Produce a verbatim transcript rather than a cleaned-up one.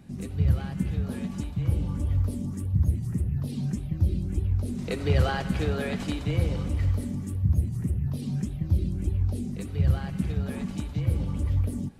It'd be a lot cooler if you did. It'd be a lot cooler if you did. It'd be a lot cooler if you did.